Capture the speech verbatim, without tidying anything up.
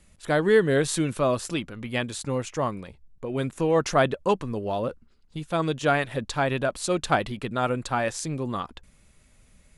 Skrymir soon fell asleep and began to snore strongly, but when Thor tried to open the wallet, he found the giant had tied it up so tight he could not untie a single knot.